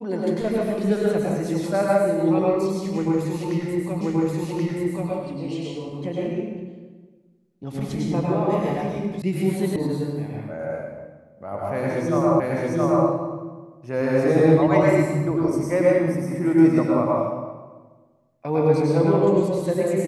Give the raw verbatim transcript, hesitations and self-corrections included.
Là, tout l'épisode, ça passait sur ça, c'est au ralenti, tu vois le son changer, tu vois le son changer, tu vois le son changer, calé. Et en fait, il n'est pas bon, elle a défoncé les autres. Bah après, c'est ça, après, c'est ça. J'ai... En vrai, c'est quand même culotté, quoi. Ah ouais, ouais, c'est vraiment, je pense qu'il savait que